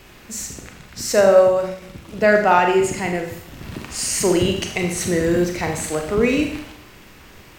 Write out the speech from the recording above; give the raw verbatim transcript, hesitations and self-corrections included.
So their body's kind of sleek and smooth, kind of slippery.